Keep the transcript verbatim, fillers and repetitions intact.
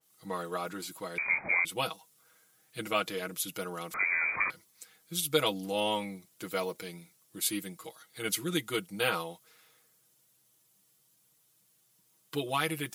Amari Rodgers acquired as well. And Davante Adams has been around for a time. This has been a long developing receiving core. And it's really good now. But why did it